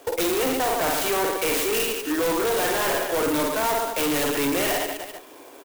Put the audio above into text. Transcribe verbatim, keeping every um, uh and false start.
En esta ocasión, Smith logró ganar por nocaut en el primer